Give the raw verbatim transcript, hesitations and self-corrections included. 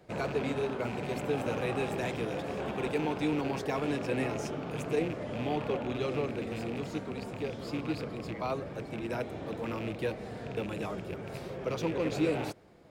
de vida durant aquestes darreres dècades i per aquest motiu no mos caben els anells. Estem molt orgullosos de que la indústria turística sigui la principal activitat econòmica de Mallorca. Però som conscients